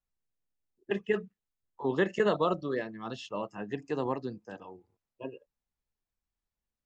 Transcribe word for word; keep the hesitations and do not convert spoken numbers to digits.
غير كده وغير كده برضه يعني معلش لو أقاطعك، غير كده برضه أنت لو